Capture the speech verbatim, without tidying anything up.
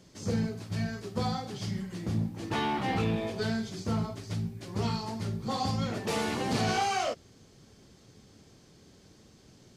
Said everybody shoot me. Then she stops around the corner.